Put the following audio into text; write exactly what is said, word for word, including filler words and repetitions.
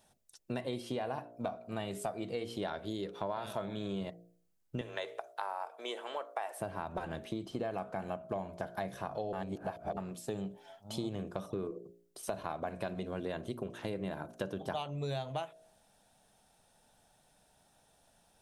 ในเอเชียและแบบในเซาท์อีสต์เอเชียพี่เพราะว่าเขามีหนึ่งในอ่ามีทั้งหมดแปดสถาบันนะพี่ที่ได้รับการรับรองจากไอคาโอมีหลักประจำซึ่งอ๋อที่หนึ่งก็คือสถาบันการบินพลเรือนที่กรุงเทพนี่แหละครับจตุจักร ดอนเมืองปะ